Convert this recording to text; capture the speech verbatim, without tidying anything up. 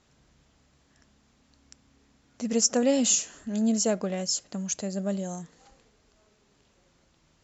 ты представляешь мне нельзя гулять потому что я заболела